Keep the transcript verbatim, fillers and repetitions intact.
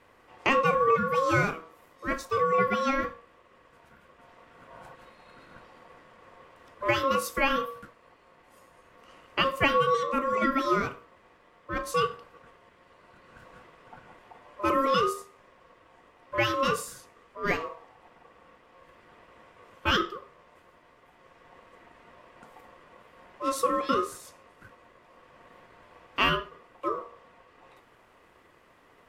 Enter rule of the year. What's the rule of the year? Minus five. And finally the rule of the year. What's it? The rule is minus one. Right? This rule is add two.